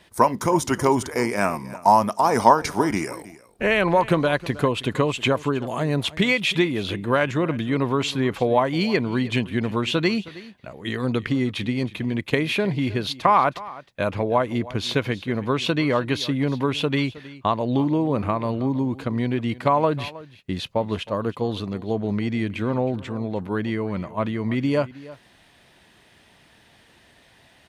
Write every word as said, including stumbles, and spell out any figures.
From Coast to Coast A M on iHeartRadio. And welcome back to Coast to Coast. Jeffrey Lyons, P H D, is a graduate of the University of Hawaii and Regent University. Now, he earned a P H D in communication. He has taught at Hawaii Pacific University, Argosy University, Honolulu, and Honolulu Community College. He's published articles in the Global Media Journal, Journal of Radio and Audio Media.